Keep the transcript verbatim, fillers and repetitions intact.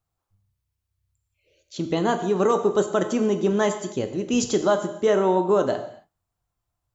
Чемпионат Европы по спортивной гимнастике две тысячи двадцать первого года.